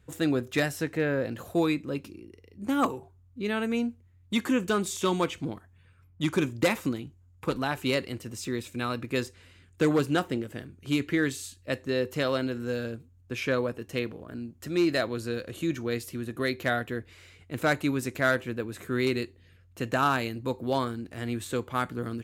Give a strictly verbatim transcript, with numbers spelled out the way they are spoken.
thing with Jessica and Hoyt, like, no. You know what I mean? You could have done so much more. You could have definitely put Lafayette into the series finale because there was nothing of him. He appears at the tail end of the, the show at the table. And to me, that was a, a huge waste. He was a great character. In fact, he was a character that was created to die in book one, and he was so popular on the